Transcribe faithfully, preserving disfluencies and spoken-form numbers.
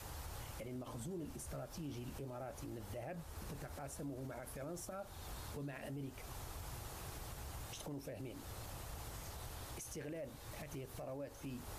يعني المخزون الاستراتيجي الإماراتي من الذهب تتقاسمه مع فرنسا ومع أمريكا، باش تكونوا فاهمين. استغلال هذه الثروات في